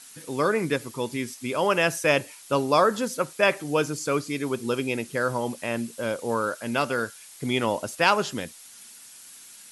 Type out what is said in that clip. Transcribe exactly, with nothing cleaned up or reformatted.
learning difficulties. The O N S said the largest effect was associated with living in a care home and uh, or another communal establishment.